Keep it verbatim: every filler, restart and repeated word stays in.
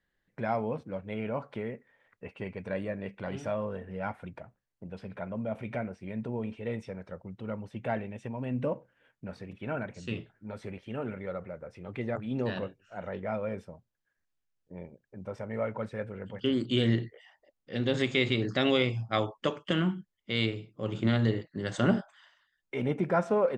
esclavos, los negros, que, es que, que traían Mm, esclavizado desde África. Entonces el candombe africano, si bien tuvo injerencia en nuestra cultura musical en ese momento, no se originó en Argentina, sí, no se originó en el Río de la Plata, sino que ya vino con, claro. arraigado eso. Eh, entonces, amigo, ¿cuál sería tu respuesta? ¿Qué- y el, entonces, ¿qué decir? ¿El tango es autóctono, eh, original de, de la zona? En este caso,